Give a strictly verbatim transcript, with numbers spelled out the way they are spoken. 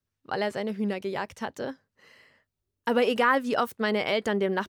weil er seine Hühner gejagt hatte. Aber egal wie oft meine Eltern dem